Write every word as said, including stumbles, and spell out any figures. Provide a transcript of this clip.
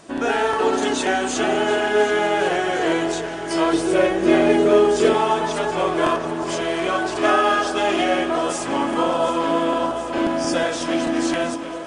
By uczyć się żyć, coś cennego wziąć od Boga, przyjąć każde Jego słowo. Zeszliśmy się